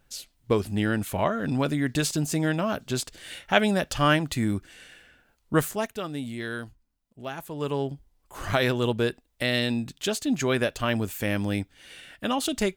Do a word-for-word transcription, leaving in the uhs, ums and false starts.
both near and far, and whether you're distancing or not. Just having that time to reflect on the year, laugh a little, cry a little bit, and just enjoy that time with family. And also take